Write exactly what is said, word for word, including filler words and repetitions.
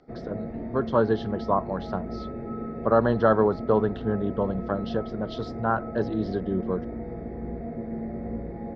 And virtualization makes a lot more sense. But our main driver was building community, building friendships, and that's just not as easy to do virtually.